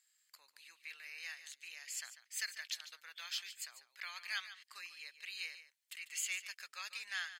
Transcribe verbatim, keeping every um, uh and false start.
velikog jubileja es be esa srdačna dobrodošlica u program koji je prije tridesetak godina